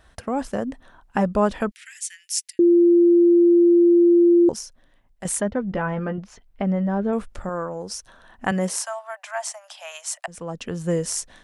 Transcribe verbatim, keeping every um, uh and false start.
betrothed, I bought her presents to a set of diamonds and another of pearls, and a silver dressing case as large as this,